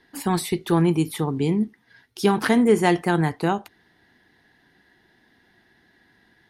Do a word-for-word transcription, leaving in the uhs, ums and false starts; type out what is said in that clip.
fait ensuite tourner des turbines qui entraînent des alternateurs